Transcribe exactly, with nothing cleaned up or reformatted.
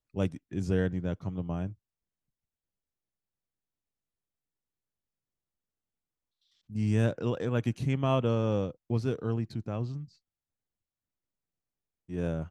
Like, is there any that come to mind? Yeah, like it came out. Uh, was it early two thousands? Yeah.